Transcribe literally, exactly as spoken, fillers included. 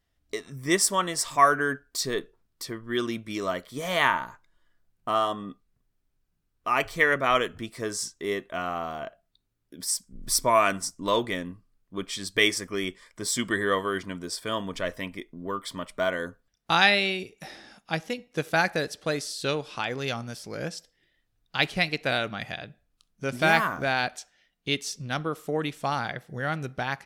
it, this one is harder to to really be like, yeah. Um, I care about it because it uh, spawns Logan, which is basically the superhero version of this film, which I think it works much better. I I think the fact that it's placed so highly on this list, I can't get that out of my head. The fact yeah. that it's number forty-five, we're on the back